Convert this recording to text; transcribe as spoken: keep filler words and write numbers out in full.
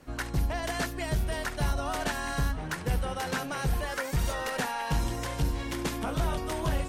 Eres bien tentadora, de todas las más seductora. I love the way